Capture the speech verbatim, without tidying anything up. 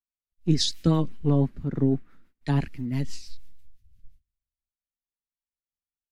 is to go through darkness.